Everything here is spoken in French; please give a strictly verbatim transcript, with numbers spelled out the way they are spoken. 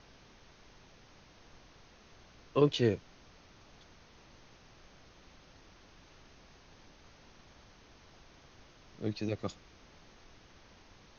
Ok. Ok, d'accord.